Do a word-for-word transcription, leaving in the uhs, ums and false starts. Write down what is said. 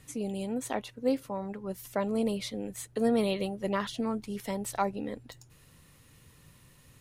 unions are typically formed with friendly nations, eliminating the national defense argument.